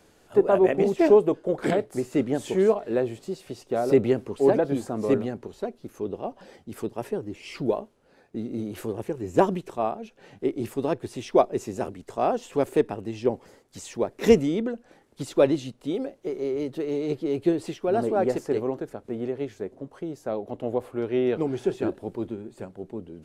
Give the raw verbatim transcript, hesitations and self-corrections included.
peut-être pas beaucoup de choses de concrètes mais c'est bien sur la justice fiscale. C'est bien pour ça du symbole. C'est bien pour ça qu'il faudra, il faudra faire des choix. Il faudra faire des arbitrages et il faudra que ces choix et ces arbitrages soient faits par des gens qui soient crédibles, qui soient légitimes et, et, et, et que ces choix-là soient acceptés. C'est la volonté de faire payer les riches, vous avez compris ça. Quand on voit fleurir... Non mais ça c'est un propos de, c'est un propos de,